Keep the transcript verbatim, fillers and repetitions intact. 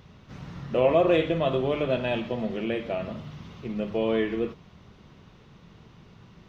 Dollar റേറ്റും അതുപോലെ തന്നെ അല്പം മുകളിലേക്കാണ്. ഇന്നിപ്പോൾ എഴുപത്തി